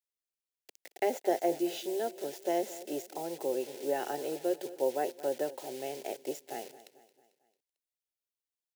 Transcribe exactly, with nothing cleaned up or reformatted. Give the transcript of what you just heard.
As the additional process is ongoing, we are unable to provide further comment at this time.